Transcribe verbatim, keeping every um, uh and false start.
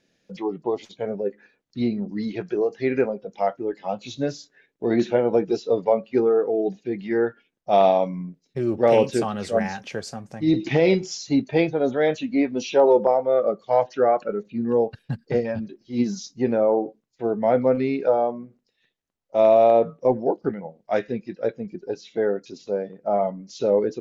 George Bush is kind of like being rehabilitated in like the popular consciousness, where he's kind of like this avuncular old figure. Um, Who paints on his Trump's, ranch or something. He paints, he paints on his ranch. He gave Michelle Obama a cough drop at a funeral. And he's, you know, for my money, um, uh, a war criminal. I think it, I think it, it's fair to say. Um, so it's